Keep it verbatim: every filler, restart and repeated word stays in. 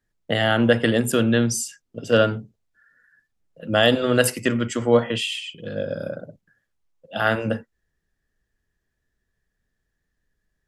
يعني عندك الإنس والنمس مثلا، مع إنه ناس كتير بتشوفه وحش. آه، عندك